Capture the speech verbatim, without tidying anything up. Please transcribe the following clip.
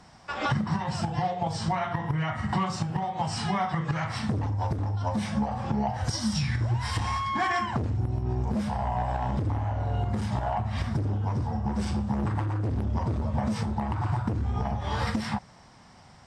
Plus for all my swagger back, plus for all my swagger back.